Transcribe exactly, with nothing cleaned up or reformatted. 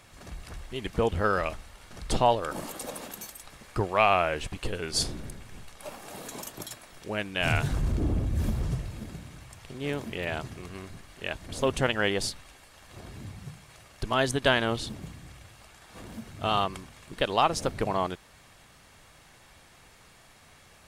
Need to build her a taller garage because when uh, can you? Yeah, mm-hmm, yeah. Slow turning radius. Demise the dinos. Um, we've got a lot of stuff going on.